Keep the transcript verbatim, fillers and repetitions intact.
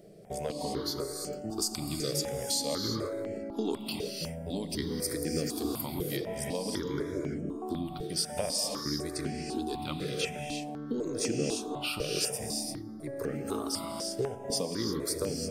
знакомиться со скандинавскими сагами. Локи. Локи, скандинавской мифологии, зловредный плут из ас, любитель менять обличие. Он начинал шалости и прогресс. Со временем стал